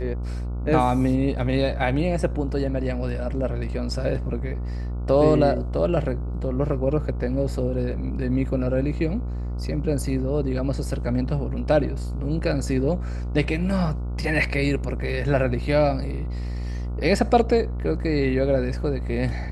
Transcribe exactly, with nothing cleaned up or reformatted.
No, a Es... mí, a mí, a mí en ese punto ya me harían odiar la religión, ¿sabes? Porque todo la, Sí, todas las re- todos los recuerdos que tengo sobre de mí con la religión siempre han sido, digamos, acercamientos voluntarios. Nunca han sido de que no tienes que ir porque es la religión. Y en esa parte creo que yo agradezco de que